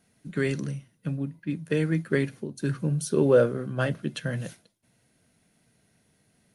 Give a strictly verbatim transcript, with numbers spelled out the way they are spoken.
greatly, and would be very grateful to whomsoever might return it.